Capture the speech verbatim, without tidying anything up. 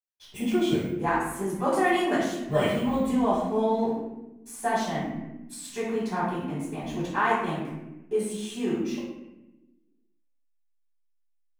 Interesting. Yes, his books are in English, right. But he will do a whole session strictly talking in Spanish, which I think is huge.